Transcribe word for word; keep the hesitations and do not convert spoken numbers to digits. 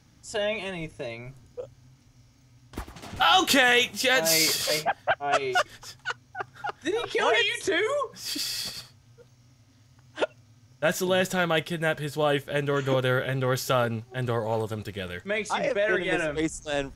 saying anything. Okay, just. I, I, I... Did he kill you too? That's the last time I kidnap his wife and or daughter and or son and or all of them together. Makes you I better get him. Wasteland